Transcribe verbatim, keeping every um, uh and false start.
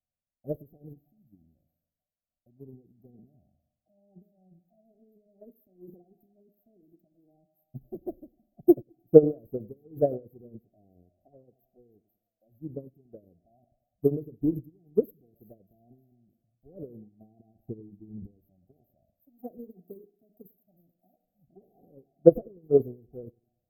That's the same as choosing you. A little what you don't know. So yeah, so those are residents, uh, college sports, as you mentioned, uh, they make a big deal in this book about Bonnie and Brother not actually being there from their side. Is that really date that is coming up? Well, the thing is, of course,